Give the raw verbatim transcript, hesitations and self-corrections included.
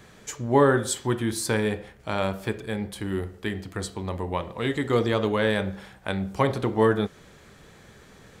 Which words would you say uh, fit into dignity principle number one? Or you could go the other way and, and point to the word and